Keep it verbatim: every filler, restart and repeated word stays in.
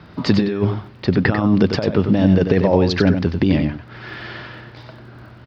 to do to become the type of men that they've always dreamt of being.